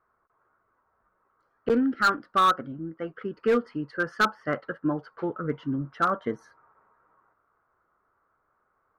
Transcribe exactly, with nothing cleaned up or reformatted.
In count bargaining, they plead guilty to a subset of multiple original charges.